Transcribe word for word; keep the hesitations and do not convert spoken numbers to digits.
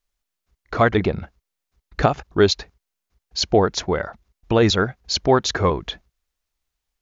cardigan, cuff, wrist, sportswear, blazer, sports coat.